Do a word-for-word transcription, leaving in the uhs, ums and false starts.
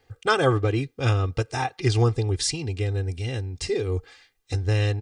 Not everybody, um, but that is one thing we've seen again and again too. And then